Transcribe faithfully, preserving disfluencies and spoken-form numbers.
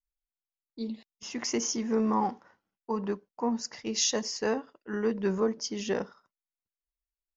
Il fut successivement au de conscrits chasseurs, le de voltigeurs.